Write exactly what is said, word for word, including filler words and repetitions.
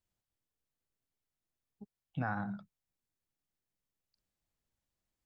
Nah,